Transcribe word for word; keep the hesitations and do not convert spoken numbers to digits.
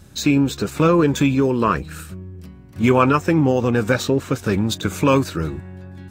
seems to flow into your life. You are nothing more than a vessel for things to flow through.